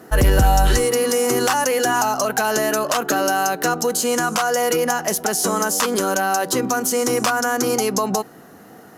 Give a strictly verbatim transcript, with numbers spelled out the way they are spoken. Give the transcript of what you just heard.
Liri larila, orcalero orcala, cappuccina ballerina, espressona signora, cimpanzini bananini, bonbon.